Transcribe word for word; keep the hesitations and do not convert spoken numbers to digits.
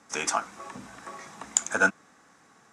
daytime. And then